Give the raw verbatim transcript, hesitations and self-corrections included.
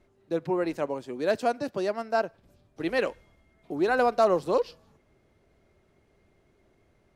del pulverizador. Porque si lo hubiera hecho antes, podía mandar... Primero, hubiera levantado los dos.